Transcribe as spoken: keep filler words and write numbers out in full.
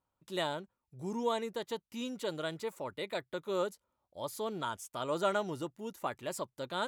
इतल्यान गुरू आनी ताच्या तीन चंद्रांचे फोटे काडटकच असो नाचतालो जाणा म्हजो पूत फाटल्या सप्तकांत.